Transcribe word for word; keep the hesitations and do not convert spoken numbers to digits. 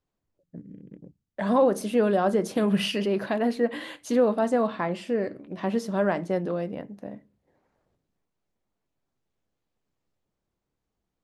然后我其实有了解嵌入式这一块，但是其实我发现我还是还是喜欢软件多一点。对，